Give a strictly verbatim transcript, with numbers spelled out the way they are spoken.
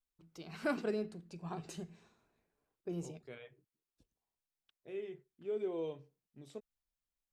tutti, praticamente tutti quanti. Quindi sì. Ok. E io devo... Non so